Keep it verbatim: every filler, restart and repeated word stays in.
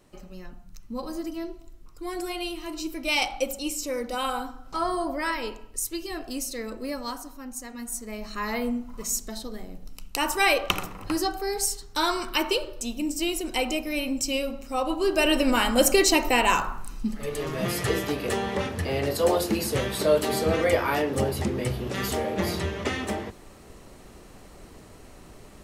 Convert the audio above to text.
Coming up. What was it again? Come on, Delaney, how could you forget? It's Easter, duh. Oh, right. Speaking of Easter, we have lots of fun segments today highlighting this special day. That's right. Who's up first? Um, I think Deacon's doing some egg decorating too. Probably better than mine. Let's go check that out. Hey there, Miss. It's Deacon. And it's almost Easter, so to celebrate, I am going to be making Easter eggs.